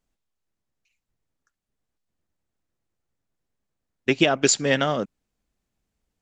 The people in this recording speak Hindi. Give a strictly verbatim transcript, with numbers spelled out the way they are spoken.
देखिए आप इसमें है ना,